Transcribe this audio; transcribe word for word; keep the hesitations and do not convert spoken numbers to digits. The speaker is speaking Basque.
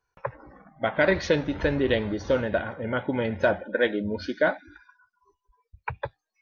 Bakarrik sentitzen diren gizon eta emakumeentzat reggae musika?